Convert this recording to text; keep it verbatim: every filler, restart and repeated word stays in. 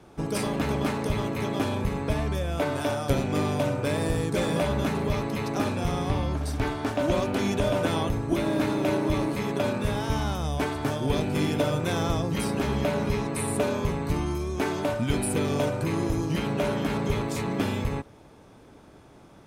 Come on, come on, come on, come on, baby, now. Come on, baby. Come on and walk it on out. Walk it on out. Well, walk it on out. Walk it on out. You know you look so good. Look so good. You know you got me.